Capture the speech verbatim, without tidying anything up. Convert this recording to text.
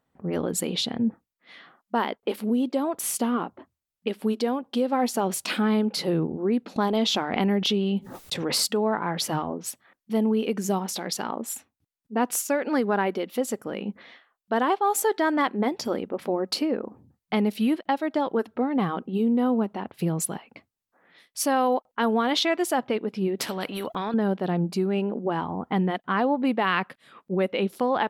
realization. But if we don't stop, if we don't give ourselves time to replenish our energy, to restore ourselves, then we exhaust ourselves. That's certainly what I did physically, but I've also done that mentally before too. And if you've ever dealt with burnout, you know what that feels like. So I want to share this update with you to let you all know that I'm doing well and that I will be back with a full episode